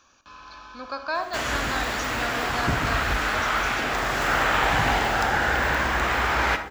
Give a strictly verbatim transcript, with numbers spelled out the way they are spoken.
Ну какая национальность твоего брата?